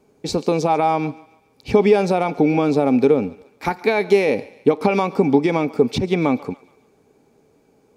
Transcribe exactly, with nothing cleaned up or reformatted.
있었던 사람, 협의한 사람, 공모한 사람들은 각각의 역할만큼, 무게만큼, 책임만큼